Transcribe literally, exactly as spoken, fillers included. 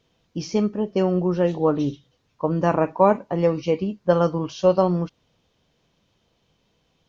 I sempre té un gust aigualit, com de record alleugerit de la dolçor del mossèn.